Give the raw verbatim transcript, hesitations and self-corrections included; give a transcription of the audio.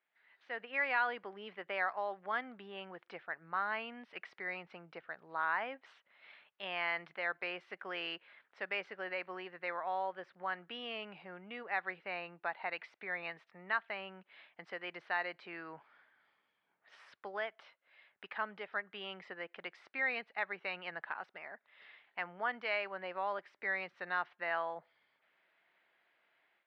So the Ariali believe that they are all one being with different minds, experiencing different lives, and they're basically, so basically they believe that they were all this one being who knew everything but had experienced nothing, and so they decided to split, become different beings so they could experience everything in the Cosmere. And one day when they've all experienced enough, they'll